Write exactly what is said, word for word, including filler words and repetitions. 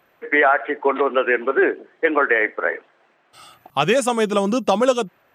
ஆட்சி கொண்டு வந்தது என்பது எங்களுடைய அபிப்பிராயம். அதே சமயத்துல வந்து தமிழக